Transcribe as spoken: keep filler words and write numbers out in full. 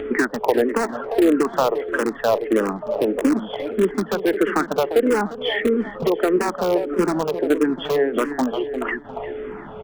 Как коментар, el dosar care se află în curs este să desfășoară bateria și deocamdată rămâne să vedem ce va spune.